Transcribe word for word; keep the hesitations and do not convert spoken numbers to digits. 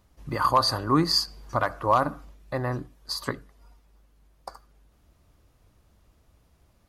Viajó a San Luis para actuar en el St.